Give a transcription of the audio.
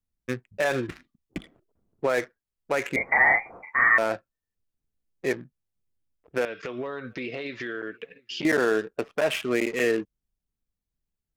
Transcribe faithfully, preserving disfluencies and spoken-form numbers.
And like like you, uh, it, the the learned behavior here especially is